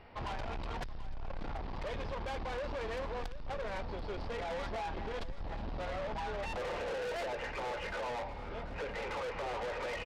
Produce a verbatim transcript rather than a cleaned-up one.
They just went back by this way. They were going the other half, so it's a safe back. That's a call. fifteen twenty-five West Main